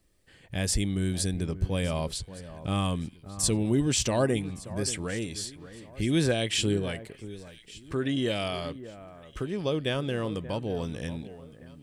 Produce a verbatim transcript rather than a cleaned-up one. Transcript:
as he moves into the playoffs. Um, so when we were starting this race, he was actually like pretty, uh, pretty low down there on the bubble, and, and